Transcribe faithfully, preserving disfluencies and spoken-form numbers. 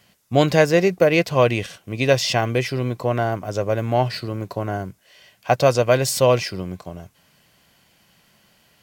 منتظرید برای تاریخ، میگید از شنبه شروع میکنم، از اول ماه شروع میکنم، حتی از اول سال شروع میکنم.